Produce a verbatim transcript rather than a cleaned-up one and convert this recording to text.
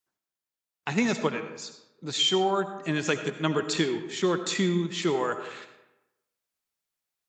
I think that's what it is. The shore, and it's like the number two, shore two, shore.